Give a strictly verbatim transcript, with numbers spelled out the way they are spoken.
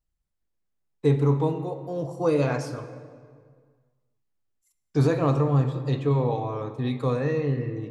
Te propongo un juegazo. Tú sabes que nosotros hemos hecho hecho lo típico de